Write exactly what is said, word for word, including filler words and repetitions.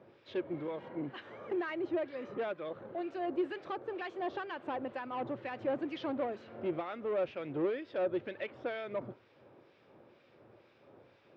chippen durften. Nein, nicht wirklich. Ja, doch. Und äh, die sind trotzdem gleich in der Standardzeit mit deinem Auto fertig, oder sind die schon durch? Die waren sogar schon durch. Also ich bin extra noch